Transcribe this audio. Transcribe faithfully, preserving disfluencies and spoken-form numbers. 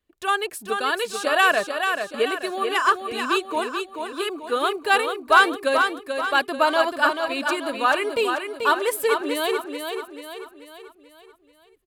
دکانٕچ شرارت ییٚلہ تمو مےٚ اکھ ٹی وی کوٚن ییٚمۍ کٲم کرٕنۍ بنٛد کٔر پتہٕ بنٲوکھ اکھ پیچیدٕ وارنٹی عملہِ سۭتۍ میٲنۍ